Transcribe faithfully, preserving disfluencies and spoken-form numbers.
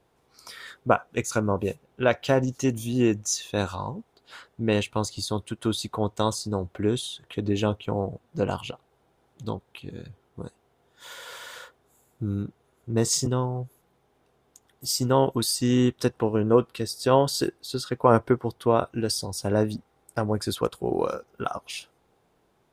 Bah, extrêmement bien. La qualité de vie est différente, mais je pense qu'ils sont tout aussi contents, sinon plus, que des gens qui ont de l'argent. Donc, euh, ouais. Hmm. Mais sinon, sinon aussi, peut-être pour une autre question, ce ce serait quoi un peu pour toi le sens à la vie? À moins que ce soit trop euh, large.